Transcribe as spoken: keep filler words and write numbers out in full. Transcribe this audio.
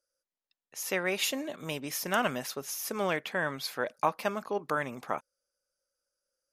Ceration may be synonymous with similar terms for alchemical burning process.